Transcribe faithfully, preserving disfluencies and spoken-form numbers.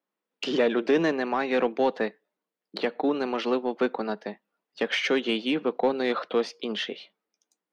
Для людини немає роботи, яку неможливо виконати, якщо її виконує хтось інший.